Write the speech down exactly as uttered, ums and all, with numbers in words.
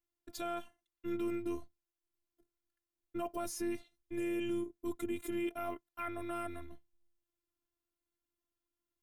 cha ndụ ndụ nọkwasị n'elu okirikiri anụnụ anụnụ.